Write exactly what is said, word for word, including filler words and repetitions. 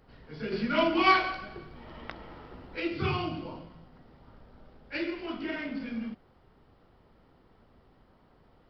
and says, you know what? It's over. Ain't no more gangs in New York.